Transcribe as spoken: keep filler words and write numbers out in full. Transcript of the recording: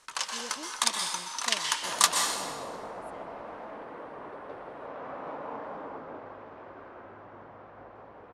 You will inevitably fail to understand, he said.